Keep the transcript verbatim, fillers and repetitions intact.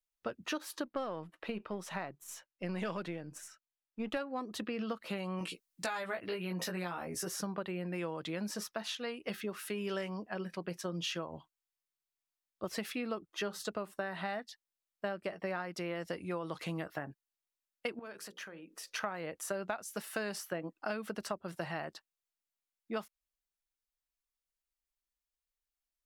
but just above people's heads in the audience. You don't want to be looking directly into the eyes of somebody in the audience, especially if you're feeling a little bit unsure. But if you look just above their head, they'll get the idea that you're looking at them. It works a treat. Try it. So that's the first thing, over the top of the head. Your